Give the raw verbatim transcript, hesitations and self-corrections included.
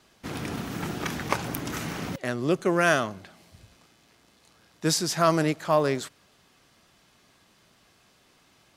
And look around. This is how many colleagues